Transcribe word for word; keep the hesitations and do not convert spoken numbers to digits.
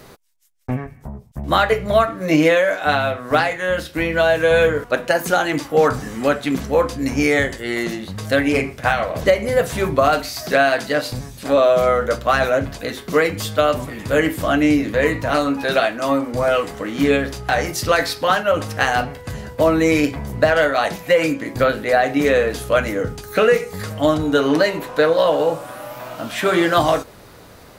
Monty Morton here, a writer, screenwriter, but that's not important. What's important here is thirty-eight Parallel. They need a few bucks uh, just for the pilot. It's great stuff. He's very funny. He's very talented. I know him well for years. Uh, it's like Spinal Tap, only better, I think, because the idea is funnier. Click on the link below. I'm sure you know how